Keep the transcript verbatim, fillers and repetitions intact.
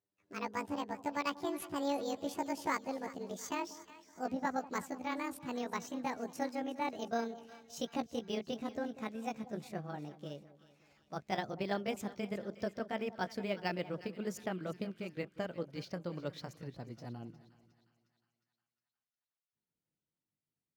মানববন্ধনে বক্তব্য রাখেন স্থানীয় ইউপি সদস্য আব্দুল মতিন বিশ্বাস, অভিভাবক মাসুদ রানা, স্থানীয় বাসিন্দা উজ্জ্বল জমিদার এবং শিক্ষার্থী বিউটি খাতুন, খাদিজা খাতুন সহ অনেকে। বক্তারা অবিলম্বে ছাত্রীদের উত্ত্যক্তকারী পাচুরিয়া গ্রামের রফিকুল ইসলাম লফিনকে গ্রেপ্তার ও দৃষ্টান্তমূলক শাস্তির দাবি জানান।